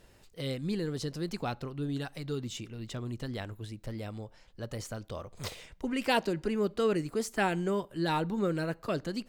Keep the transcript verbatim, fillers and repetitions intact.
eh, millenovecentoventiquattro duemiladodici, lo diciamo in italiano così tagliamo la testa al toro. Pubblicato il primo ottobre di quest'anno, l'album è una raccolta di